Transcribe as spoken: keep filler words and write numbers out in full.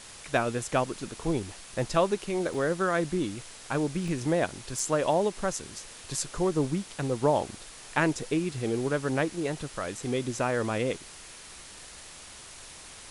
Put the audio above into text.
thou this goblet to the queen, and tell the king that wherever I be, I will be his man, to slay all oppressors, to succour the weak and the wronged, and to aid him in whatever knightly enterprise he may desire my aid.